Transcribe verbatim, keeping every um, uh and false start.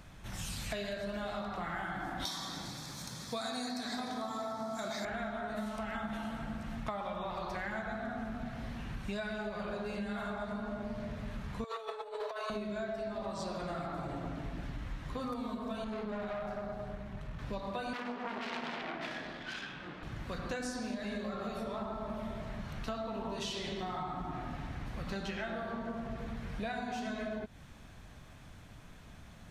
أي ثناء الطعام، وأن يتحرى الحلال من الطعام. قال الله تعالى: يا أيها الذين آمنوا كلوا من طيبات ما رزقناكم، كلوا من طيبات، والطيب والتسمية أيها الإخوة تطرد الشيطان وتجعله لا يشارك